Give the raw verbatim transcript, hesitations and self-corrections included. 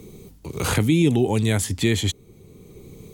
chvíľu oni asi tiež